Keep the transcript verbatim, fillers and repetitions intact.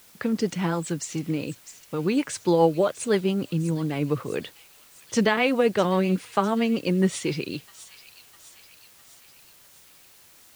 Welcome to Tales of Sydney, where we explore what's living in your neighbourhood. Today we're going farming in the city.